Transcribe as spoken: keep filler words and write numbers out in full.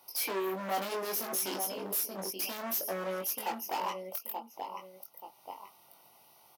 to many losing seasons in the team's owner's cutback.